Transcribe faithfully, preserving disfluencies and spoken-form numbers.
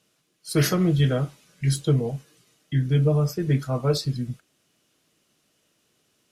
Ce samedi-là, justement, il débarrassait des gravats chez une